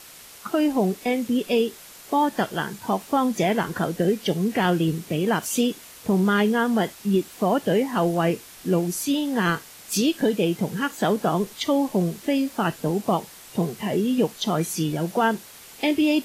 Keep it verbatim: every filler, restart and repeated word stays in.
驅控 N B A 波特蘭拓荒者籃球隊總教練比納斯同邁阿密熱火隊後衛盧斯亞指佢哋同黑手黨操控非法賭博同體育賽事有關。N B A